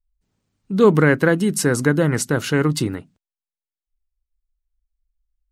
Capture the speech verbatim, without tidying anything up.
Добрая традиция, с годами ставшая рутиной.